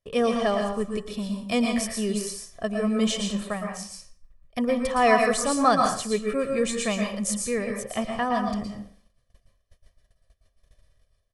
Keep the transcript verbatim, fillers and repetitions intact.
ill health with the king in excuse of your mission to France, and retire for some months to recruit your strength and spirits at Allington.